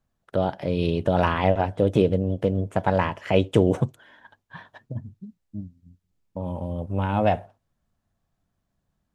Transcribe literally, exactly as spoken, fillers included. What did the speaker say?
ตัวไอตัวร้ายป่ะโจจิเป็นเป็นสัตว์ประหลาดไคจู อืมอ๋อมาแบบ